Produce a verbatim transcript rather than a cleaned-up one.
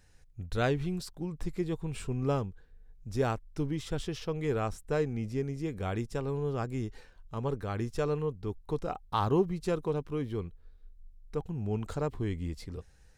Driving school থেকে যখন শুনলাম যে আত্মবিশ্বাসের সঙ্গে রাস্তায় নিজে নিজে গাড়ি চালানোর আগে আমার গাড়ি চালানোর দক্ষতা আরও বিচার করা প্রয়োজন, তখন মন খারাপ হয়ে গিয়েছিল।